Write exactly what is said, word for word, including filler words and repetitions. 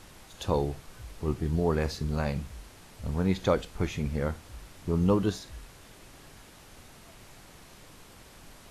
toe will be more or less in line. And when he starts pushing here, you'll notice